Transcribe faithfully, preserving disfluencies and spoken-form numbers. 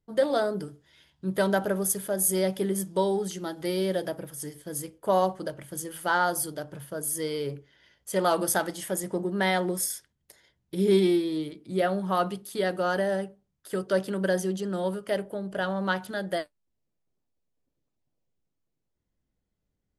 modelando. Então dá para você fazer aqueles bowls de madeira, dá para você fazer copo, dá para fazer vaso, dá para fazer, sei lá, eu gostava de fazer cogumelos. E, e é um hobby que agora que eu tô aqui no Brasil de novo, eu quero comprar uma máquina dessa.